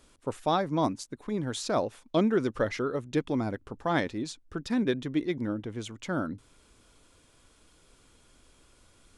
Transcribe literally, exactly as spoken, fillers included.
For five months, the Queen herself, under the pressure of diplomatic proprieties, pretended to be ignorant of his return.